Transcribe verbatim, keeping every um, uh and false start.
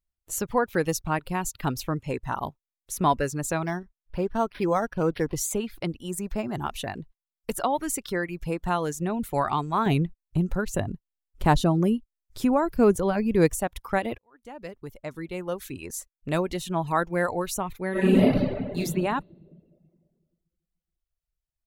Support for this podcast comes from PayPal. Small business owner, PayPal Q R codes are the safe and easy payment option. It's all the security PayPal is known for online, in person. Cash only, Q R codes allow you to accept credit or debit with everyday low fees. No additional hardware or software needed. Use the app.